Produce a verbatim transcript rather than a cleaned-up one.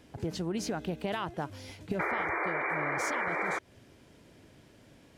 piacevolissima chiacchierata che ho fatto eh, sabato